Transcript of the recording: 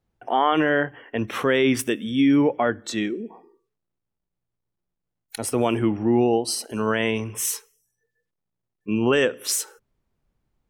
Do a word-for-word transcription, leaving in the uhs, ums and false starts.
honor and praise that you are due as the one who rules and reigns and lives